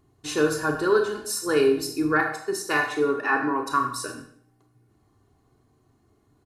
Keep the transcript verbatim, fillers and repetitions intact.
shows how diligent slaves erect the statue of Admiral Thompson.